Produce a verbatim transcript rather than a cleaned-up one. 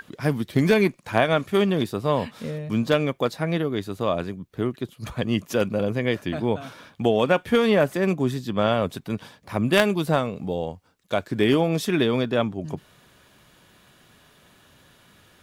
굉장히 다양한 표현력이 있어서 예. 문장력과 창의력에 있어서 아직 배울 게 좀 많이 있지 않나라는 생각이 들고 뭐 워낙 표현이야 센 곳이지만 어쨌든 담대한 구상 뭐 그러니까 그 내용 실 내용에 대한 보고